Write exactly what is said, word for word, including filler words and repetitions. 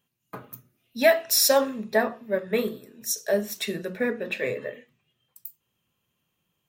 Yet some doubt remains as to the perpetrator.